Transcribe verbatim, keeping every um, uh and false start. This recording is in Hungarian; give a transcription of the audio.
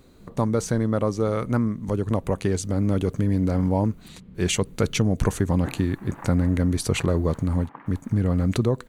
Tudtam beszélni, mert az nem vagyok napra kész benne, hogy ott mi minden van, és ott egy csomó profi van, aki itten engem biztos leugatna, hogy mit, miről nem tudok.